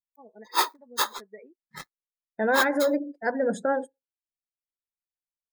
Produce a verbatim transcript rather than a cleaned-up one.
اه انا حاسه كده برضه تصدقي. يعني انا عايزه اقول لك قبل ما اشتغل